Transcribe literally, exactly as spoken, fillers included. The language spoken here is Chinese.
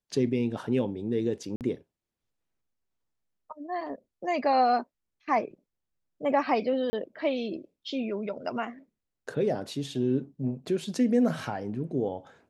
这边一个很有名的一个景点。哦，那那个海，那个海就是可以去游泳的吗？可以啊，其实嗯，就是这边的海，如果